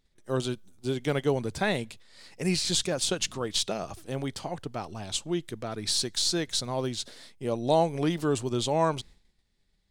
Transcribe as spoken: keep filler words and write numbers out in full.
or is it, is it going to go in the tank? And he's just got such great stuff. And we talked about last week about he's six six and all these, you know, long levers with his arms.